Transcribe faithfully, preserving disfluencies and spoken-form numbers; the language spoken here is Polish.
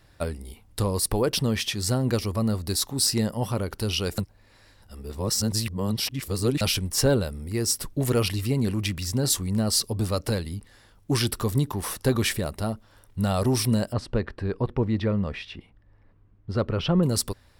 To społeczność zaangażowana w dyskusję o charakterze. Naszym celem jest uwrażliwienie ludzi biznesu i nas, obywateli, użytkowników tego świata, na różne aspekty odpowiedzialności. Zapraszamy na spotkanie.